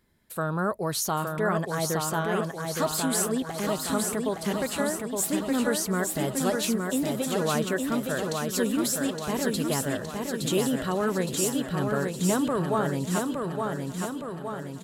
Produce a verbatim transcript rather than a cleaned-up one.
Firmer or softer Firmer on, or either softer on either helps side. Helps you sleep at a comfortable temperature. Comfortable Sleep Number Smart Beds let you individualize your comfort, so you sleep better together. J D Power ranks J D Power number one and number one and number one.